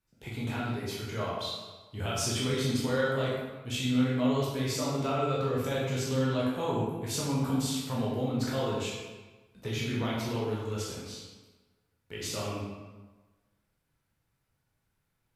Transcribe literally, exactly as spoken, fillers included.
picking candidates for jobs. You have situations where like machine learning models based on the data that they're fed just learn like, oh, if someone comes from a woman's college, they should be ranked lower in the listings based on